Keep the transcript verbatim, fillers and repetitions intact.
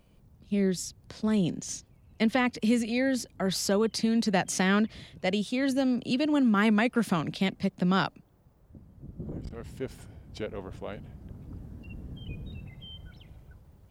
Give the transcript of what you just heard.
hears planes. In fact, his ears are so attuned to that sound that he hears them even when my microphone can't pick them up. It's our fifth jet overflight.